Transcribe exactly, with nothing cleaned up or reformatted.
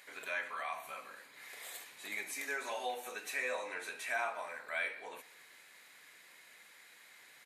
There's a diaper off of her. So you can see there's a hole for the tail and there's a tab on it, right? Well, the